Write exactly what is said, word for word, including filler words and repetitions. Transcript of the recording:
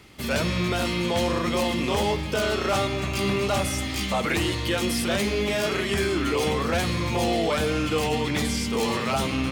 Fem en morgon återandas, fabriken svänger hjul och rem och eld och gnistor rann.